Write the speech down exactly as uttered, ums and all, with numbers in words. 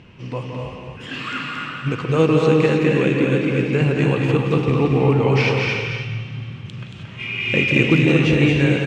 مقدار زكاة الواجبة بالذهب والفضة ربع العشر، أي في كل عشرين